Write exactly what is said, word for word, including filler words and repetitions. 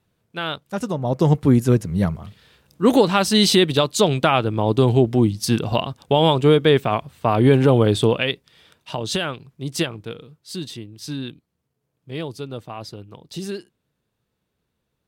那那这种矛盾或不一致会怎么样吗？如果它是一些比较重大的矛盾或不一致的话，往往就会被法法院认为说，哎、欸，好像你讲的事情是没有真的发生哦。其实